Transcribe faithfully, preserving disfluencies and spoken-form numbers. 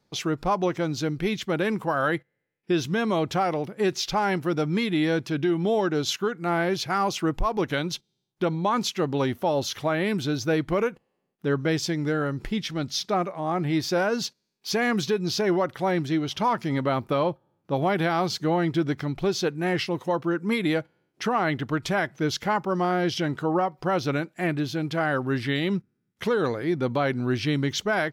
Republicans' impeachment inquiry. His memo titled, "It's Time for the Media to Do More to Scrutinize House Republicans' Demonstrably False Claims," as they put it. They're basing their impeachment stunt on, he says. Sams didn't say what claims he was talking about, though. The White House going to the complicit national corporate media, trying to protect this compromised and corrupt president and his entire regime. Clearly, the Biden regime expects